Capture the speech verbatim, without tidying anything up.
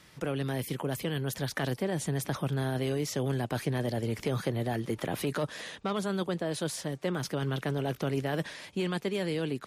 Problema de circulación en nuestras carreteras en esta jornada de hoy, según la página de la Dirección General de Tráfico. Vamos dando cuenta de esos temas que van marcando la actualidad y en materia de eólico.